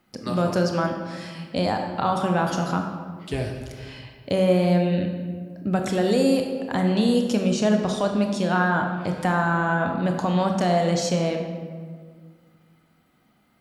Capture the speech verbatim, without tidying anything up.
באותו זמן. האוכל ואח שלך. כן. בכללי, אני כמישל פחות מכירה את המקומות האלה